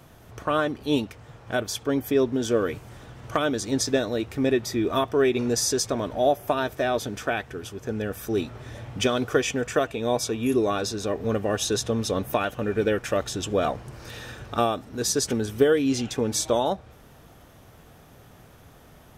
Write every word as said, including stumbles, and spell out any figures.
Prime Incorporated out of Springfield, Missouri. Prime is incidentally committed to operating this system on all five thousand tractors within their fleet. John Krishner Trucking also utilizes our, one of our systems on five hundred of their trucks as well. Uh, the system is very easy to install.